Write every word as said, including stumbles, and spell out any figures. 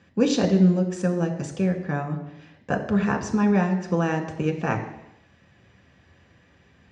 Wish I didn't look so like a scarecrow, but perhaps my rags will add to the effect.